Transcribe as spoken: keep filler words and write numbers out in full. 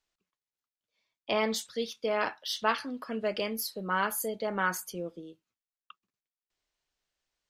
Er entspricht der "schwachen Konvergenz für Maße" der Maßtheorie.